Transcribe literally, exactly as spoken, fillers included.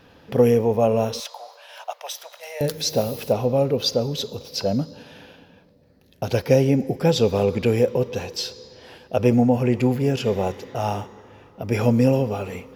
projevoval lásku a postupně je vtahoval do vztahu s otcem a také jim ukazoval, kdo je otec, aby mu mohli důvěřovat a aby ho milovali.